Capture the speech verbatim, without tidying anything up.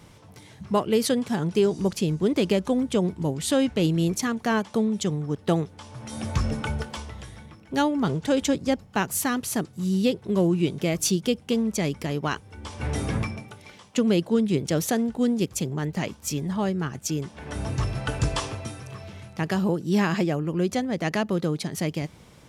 莫里遜強調，目前本地嘅公眾無需避免參加公眾活動。歐盟推出一百三十二億澳元嘅刺激經濟計劃。中美官員就新冠疫情問題展開罵戰。大家好，以下係由陸女真為大家報道詳細嘅